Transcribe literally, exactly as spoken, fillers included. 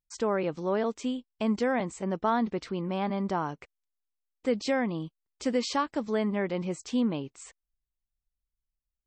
story of loyalty, endurance and the bond between man and dog. The journey, to the shock of Lindnerd and his teammates,